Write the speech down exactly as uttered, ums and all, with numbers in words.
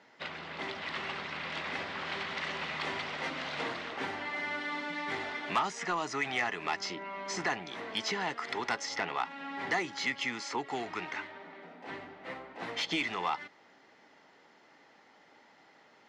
マース川沿いにある町スダンにいち早く到達したのはだいじゅうきゅう装甲軍団。率いるのは